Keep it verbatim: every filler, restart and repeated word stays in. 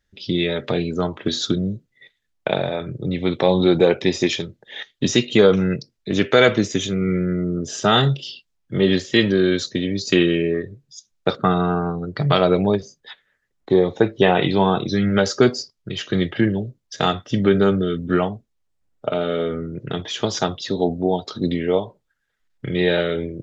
qui est euh, par exemple Sony euh, au niveau de, par exemple, de, de la PlayStation. Je sais que euh, j'ai pas la PlayStation cinq, mais je sais de ce que j'ai vu, c'est certains camarades à moi que en fait il y a, ils ont un- ils ont une mascotte, mais je connais plus le nom. C'est un petit bonhomme euh, blanc. Euh, un- je pense que c'est un petit robot, un truc du genre. Mais euh,